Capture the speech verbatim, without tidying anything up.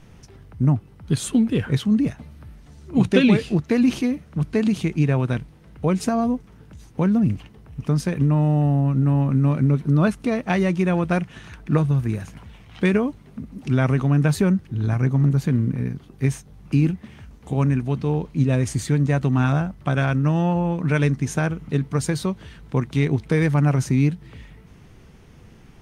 No. Es un día. Es un día. Usted, usted, elige. Puede, usted elige, usted elige ir a votar o el sábado o el domingo. Entonces no, no, no, no, no es que haya que ir a votar los dos días. Pero la recomendación, la recomendación es ir con el voto y la decisión ya tomada para no ralentizar el proceso, porque ustedes van a recibir